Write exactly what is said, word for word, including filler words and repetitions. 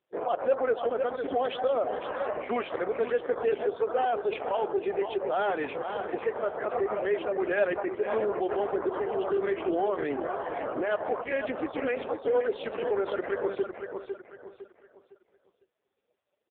Até por isso, mas se mostra justo, né? Muita gente tem as pessoas, ah, essas pautas identitárias, por que vai ficar tendo o mês da mulher, aí tem que ter um bobão para dizer que não tem o mês do homem, né? Porque dificilmente você ouve esse tipo de comentário preconceito, preconceito, preconceito.